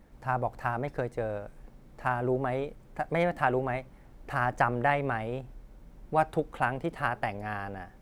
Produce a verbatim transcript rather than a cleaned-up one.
ทาบอกทาไม่เคยเจอทารู้ไหมไม่ใช่ทารู้ไหมทาจำได้ไหมว่าทุกครั้งที่ทาแต่งงานอ่ะ